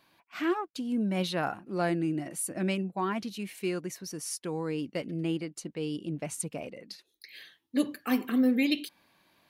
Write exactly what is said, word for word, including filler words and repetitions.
How do you measure loneliness? I mean, why did you feel this was a story that needed to be investigated? Look, I, I'm a really